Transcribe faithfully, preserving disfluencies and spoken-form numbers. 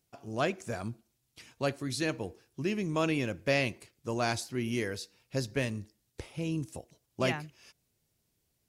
like them. Like, for example, leaving money in a bank the last three years has been painful. Like, yeah.